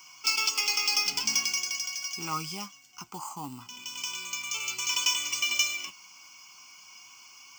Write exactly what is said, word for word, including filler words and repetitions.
Λόγια από χώμα.